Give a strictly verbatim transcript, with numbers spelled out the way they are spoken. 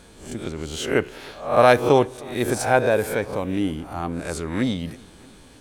because it was a script. But I thought if it's had that effect on me um, as a read,